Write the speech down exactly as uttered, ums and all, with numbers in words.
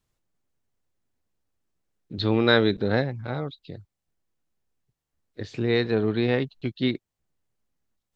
झूमना भी तो है, हाँ और क्या। इसलिए जरूरी है क्योंकि